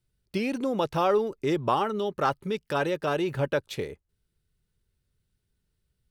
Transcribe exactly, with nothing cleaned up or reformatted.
તીરનું મથાળું એ બાણનો પ્રાથમિક કાર્યકારી ઘટક છે.